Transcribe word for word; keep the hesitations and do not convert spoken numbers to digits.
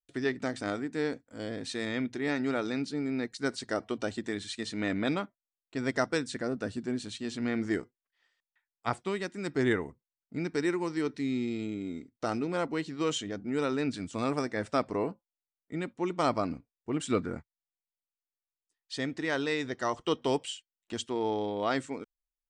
παιδιά, κοιτάξτε να δείτε, σε εμ τρία η Neural Engine είναι εξήντα τοις εκατό ταχύτερη σε σχέση με εμ ένα και δεκαπέντε τοις εκατό ταχύτερη σε σχέση με εμ δύο. Αυτό γιατί είναι περίεργο? Είναι περίεργο διότι τα νούμερα που έχει δώσει για την Neural Engine στον Α δεκαεπτά Pro είναι πολύ παραπάνω, πολύ ψηλότερα. Σε εμ τρία λέει δεκαοκτώ tops και στο iPhone,